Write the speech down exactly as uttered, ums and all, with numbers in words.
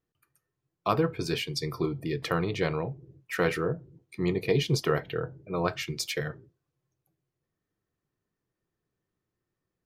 Other positions include the Attorney General, Treasurer, Communications Director, and Elections Chair.